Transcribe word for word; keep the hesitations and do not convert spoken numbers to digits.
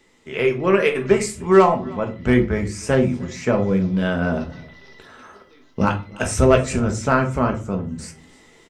Yeah, well, it, this wrong when B B C was showing uh, like a selection of sci-fi films